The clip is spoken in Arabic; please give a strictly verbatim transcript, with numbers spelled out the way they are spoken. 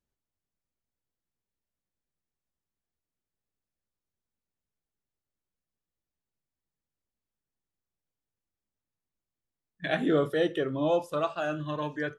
ايوه فاكر، ما هو بصراحه يا نهار ابيض،